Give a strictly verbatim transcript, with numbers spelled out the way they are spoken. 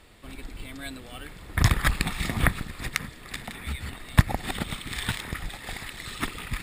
Want to get the camera in the water?